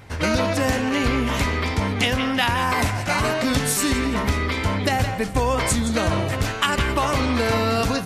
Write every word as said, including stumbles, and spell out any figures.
looked at me, and I, I could see that before too long I'd fall in love with